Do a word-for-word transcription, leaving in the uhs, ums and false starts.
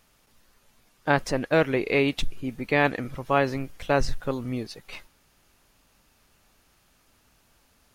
At an early age he began improvising classical music.